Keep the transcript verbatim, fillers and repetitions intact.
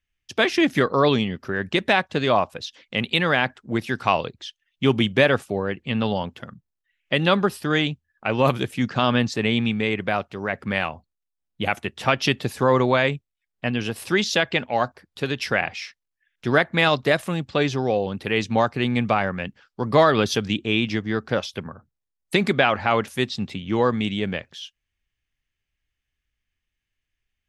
Especially if you're early in your career, get back to the office and interact with your colleagues. You'll be better for it in the long term. And number three, I love the few comments that Amy made about direct mail. You have to touch it to throw it away, and there's a three-second arc to the trash. Direct mail definitely plays a role in today's marketing environment, regardless of the age of your customer. Think about how it fits into your media mix.